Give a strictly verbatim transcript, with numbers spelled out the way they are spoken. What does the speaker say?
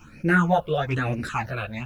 หน้าวอกลอยไปดาวอังคารขนาดนี้